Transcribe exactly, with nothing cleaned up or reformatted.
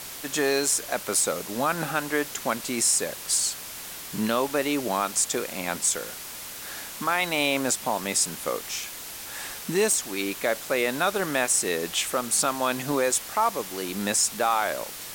Messages, episode one hundred twenty-six. Nobody wants to answer. My name is Paul Mason Foch. This week I play another message from someone who has probably misdialed.